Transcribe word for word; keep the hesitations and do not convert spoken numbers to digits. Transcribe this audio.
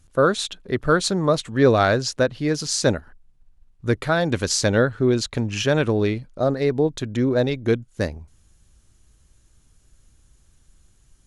First, a person must realize that he is a sinner, the kind of a sinner who is congenitally unable to do any good thing.